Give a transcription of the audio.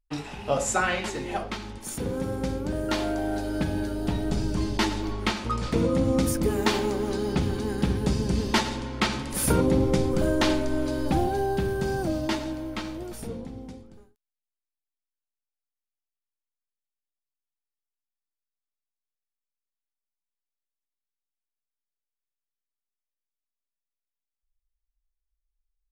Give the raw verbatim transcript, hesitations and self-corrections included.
uh, science and health.